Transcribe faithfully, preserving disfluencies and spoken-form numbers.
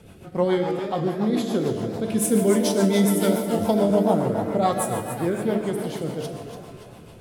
projekt, aby w mieście Lubin, takie symboliczne miejsce, uhonorowane pracę Wielkiej Orkiestry Świątecznej